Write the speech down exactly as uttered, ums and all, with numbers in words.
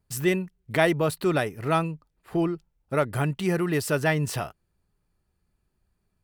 दिन गाईबस्तुलाई रङ, फुल र घन्टीहरूले सजाइन्छ।